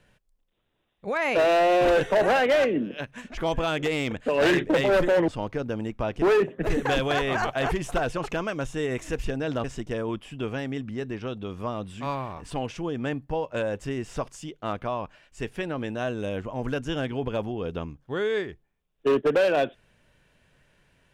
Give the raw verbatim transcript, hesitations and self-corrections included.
Ouais! Euh, je comprends game! Je comprends game. Oui, hey, hey, son cas, Dominique Paquet. Oui. Ben oui. Hey, félicitations. C'est quand même assez exceptionnel. Dans... C'est qu'il y a au-dessus de vingt mille billets déjà de vendus. Ah. Son show est même pas euh, sorti encore. C'est phénoménal. On voulait dire un gros bravo, Dom. Oui! C'était bien là.